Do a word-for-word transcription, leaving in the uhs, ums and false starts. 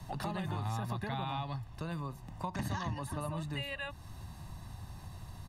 Eu tô calma, nervoso. Você é solteiro, calma. Tô nervoso. Qual que é seu nome, moço? Pelo amor de Deus.